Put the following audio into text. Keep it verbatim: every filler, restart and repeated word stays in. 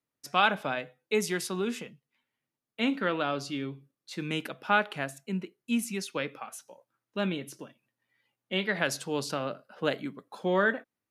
Spotify is your solution. Anchor allows you to make a podcast in the easiest way possible. Let me explain. Anchor has tools to let you record